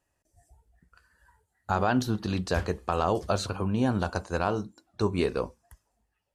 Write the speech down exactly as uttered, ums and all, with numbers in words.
Abans d'utilitzar aquest palau es reunia en la catedral d'Oviedo.